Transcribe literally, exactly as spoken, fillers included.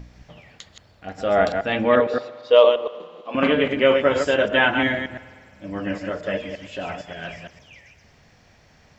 That's all right. That thing works. So I'm going to go get the GoPro set up down here, and we're going to start taking some shots, guys.